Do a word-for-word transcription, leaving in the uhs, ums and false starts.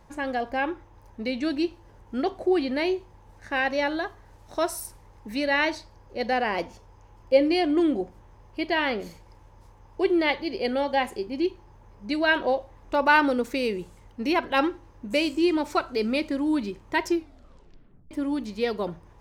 sangal kam nde jogi nokkuji nayi haar yalla hos virage e daraji e nder nungu hitaange ujunaaje ɗiɗi e nogas e ɗiɗi diwan o toɓama no feewi ndiyam ɗam beydima fodde métre uji tati métre uji jeegom